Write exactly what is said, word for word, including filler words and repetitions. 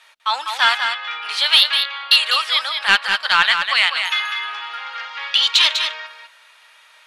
అవును సార్, నిజమే. ఈ రోజు నేను ప్రార్థనకు రాలేకపోయాను. టీచర్